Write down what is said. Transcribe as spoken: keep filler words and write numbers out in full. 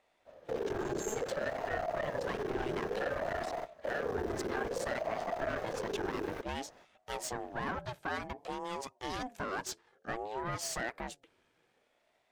Some well-defined opinions and thoughts on U S soccer's